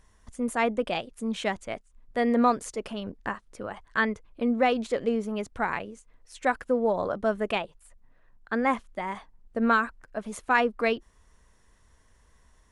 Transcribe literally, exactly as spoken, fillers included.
inside the gate and shut it. Then the monster came after it, and, enraged at losing his prize, struck the wall above the gate, and left there the mark of his five great